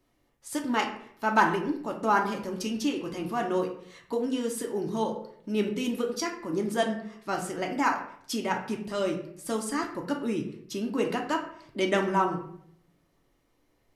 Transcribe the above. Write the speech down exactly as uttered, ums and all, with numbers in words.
Sức mạnh và bản lĩnh của toàn hệ thống chính trị của thành phố Hà Nội, cũng như sự ủng hộ, niềm tin vững chắc của nhân dân vào sự lãnh đạo, chỉ đạo kịp thời, sâu sát của cấp ủy, chính quyền các cấp để đồng lòng,